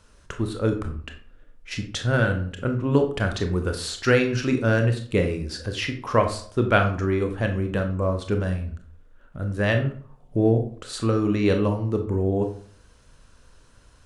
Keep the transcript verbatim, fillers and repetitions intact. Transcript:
'Twas opened. She turned and looked at him with a strangely earnest gaze as she crossed the boundary of Henry Dunbar's domain, and then walked slowly along the broad